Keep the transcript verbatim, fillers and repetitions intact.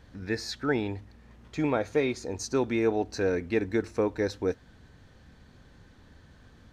this screen to my face and still be able to get a good focus with